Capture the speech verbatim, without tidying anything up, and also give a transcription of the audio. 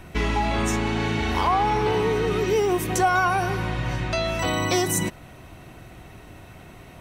All you've done, it's